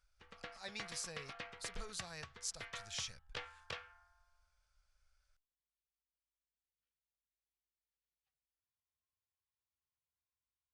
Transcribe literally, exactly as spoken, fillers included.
I mean to say, suppose I had stuck to the ship.